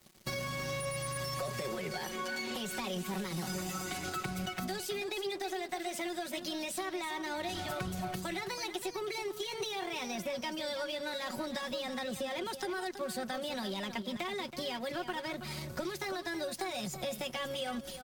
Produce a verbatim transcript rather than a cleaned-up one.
Cope Huelva. Estar informado. Dos y veinte minutos de la tarde, saludos de quien les habla, Ana Oreiro. Jornada en la que se cumplen cien días reales del cambio de gobierno en la Junta de Andalucía. Le hemos tomado el pulso también hoy a la capital, aquí a Huelva, para ver cómo están notando ustedes este cambio.